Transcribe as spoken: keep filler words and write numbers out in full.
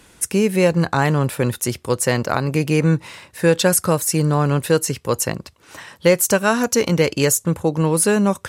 werden einundfünfzig Prozent angegeben, für Trzaskowski neunundvierzig Prozent. Letzterer hatte in der ersten Prognose noch